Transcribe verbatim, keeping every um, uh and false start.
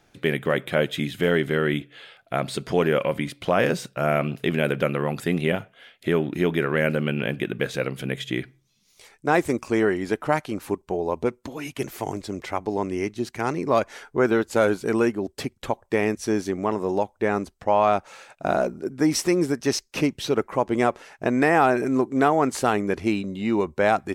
He's been a great coach. He's very, very um, supportive of his players. Um, even though they've done the wrong thing here, he'll he'll get around them and, and get the best out of them for next year. Nathan Cleary, he's a cracking footballer, but boy, he can find some trouble on the edges, can't he? Like whether it's those illegal TikTok dances in one of the lockdowns prior, uh, these things that just keep sort of cropping up. And now, and look, no one's saying that he knew about this